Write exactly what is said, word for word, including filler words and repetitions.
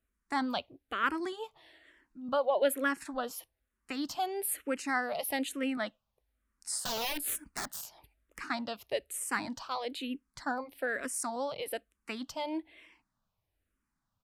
them, like, bodily. But what was left was phaetons, which are essentially, like, souls. That's kind of the Scientology term for a soul, is a phaeton.